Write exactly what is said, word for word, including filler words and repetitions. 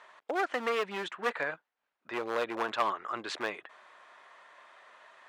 Or they may have used wicker, the young lady went on, undismayed.